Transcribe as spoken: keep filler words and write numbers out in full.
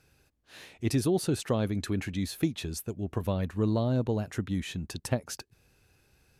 It is also striving to introduce features that will provide reliable attribution to text.